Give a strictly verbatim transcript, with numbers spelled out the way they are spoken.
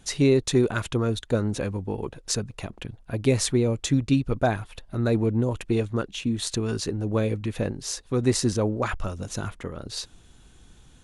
"Here too aftermost guns overboard," said the captain. "I guess we are too deep abaft, and they would not be of much use to us in the way of defence, for this is a whapper that's after us."